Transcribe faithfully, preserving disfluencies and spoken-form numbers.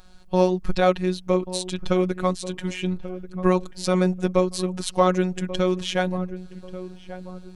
All put out his boats to tow the Constitution. Broke summoned the boats of the squadron to tow the Shannon.